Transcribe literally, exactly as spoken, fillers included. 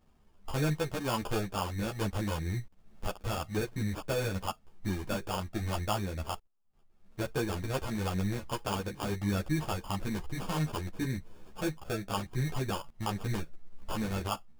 พยัญชนะทดลองโครงการเนื้อบนถนนผัดฉาบเวสต์มินสเตอร์นะครับอยู่ใจกลางกรุงลอนดอนเลยนะครับและตัวอย่างที่เขาทำในวันนี้ก็กลายเป็นไอเดียที่ใส่ความสนุกที่สร้างสรรค์ขึ้นให้โครงการทิ้งขยะมันสนุกทำยังไงครับ